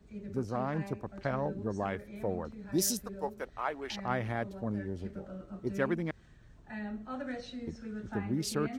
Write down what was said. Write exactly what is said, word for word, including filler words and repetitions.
designed to propel your life forward. This is the book that I wish I had twenty years ago. It's everything. Um, other issues we would find the research